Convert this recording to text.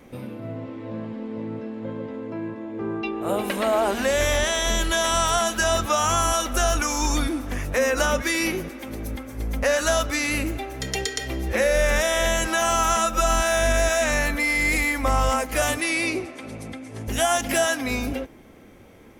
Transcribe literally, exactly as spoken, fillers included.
אבל אין הדבר תלוי אלא בי, אלא בי. אין אבא, אין אמא, רק אני, רק אני.